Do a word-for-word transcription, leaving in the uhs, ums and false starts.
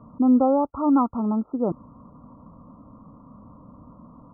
नोंदाया टाउनाव थांनांसिगोन।